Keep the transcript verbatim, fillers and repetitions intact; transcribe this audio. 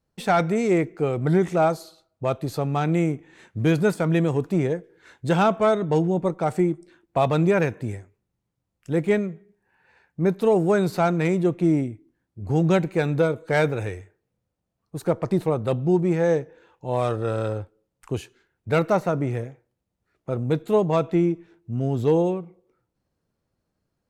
शादी एक middle class बहुत ही सम्मानी बिजनेस फैमिली में होती है, जहां पर बहुओं पर काफ़ी पाबंदियां रहती हैं। लेकिन मित्रों, वो इंसान नहीं जो कि घूंघट के अंदर कैद रहे। उसका पति थोड़ा दब्बू भी है और कुछ डरता सा भी है, पर मित्रों बहुत ही मुंहजोर,